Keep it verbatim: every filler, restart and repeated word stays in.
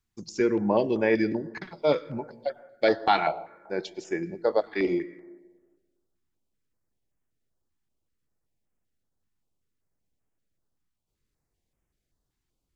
do ser humano, né, ele nunca, nunca vai, vai parar, né? Tipo assim, ele nunca vai.